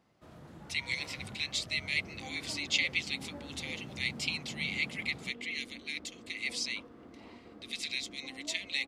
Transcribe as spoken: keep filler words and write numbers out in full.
Team Wellington have clinched their maiden O F C Champions League football title with a ten three aggregate victory over La Torca F C. The visitors won the return leg